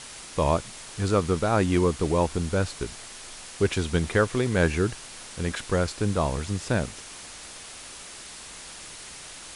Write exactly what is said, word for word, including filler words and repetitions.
thought is of the value of the wealth invested, which has been carefully measured and expressed in dollars and cents.